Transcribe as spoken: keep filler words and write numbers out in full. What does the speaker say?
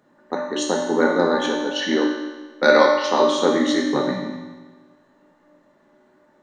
perquè està cobert de vegetació, però s'alça visiblement.